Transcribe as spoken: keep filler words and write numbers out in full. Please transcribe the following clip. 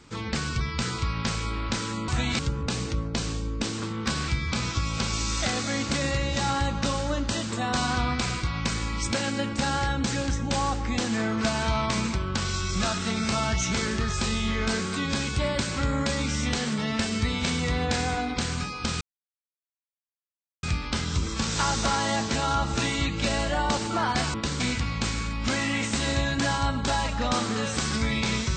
Every day I go into town, spend the time just walking around. Nothing much here to see or do, desperation in the air. I buy a coffee, get off my feet. Pretty soon I'm back on the street.